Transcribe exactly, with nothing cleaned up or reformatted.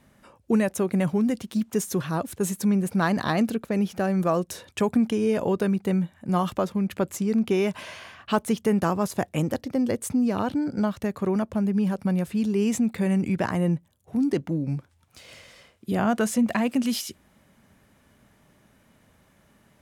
Unerzogene Hunde, die gibt es zuhauf. Das ist zumindest mein Eindruck, wenn ich da im Wald joggen gehe oder mit dem Nachbarshund spazieren gehe. Hat sich denn da was verändert in den letzten Jahren? Nach der Corona-Pandemie hat man ja viel lesen können über einen Hundeboom. Ja, das sind eigentlich